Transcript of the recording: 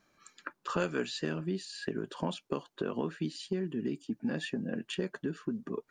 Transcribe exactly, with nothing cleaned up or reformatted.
Travel Service est le transporteur officiel de l'équipe nationale tchèque de football.